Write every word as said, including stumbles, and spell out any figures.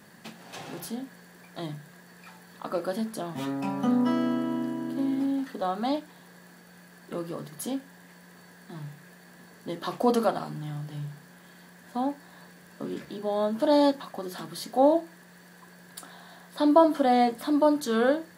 뭐지? 네. 아까 여기까지 했죠. 그 다음에 여기 어디지? 네, 바코드가 나왔네요. 네. 그래서 여기 이 번 프렛 바코드 잡으시고 삼 번 프렛 삼 번 줄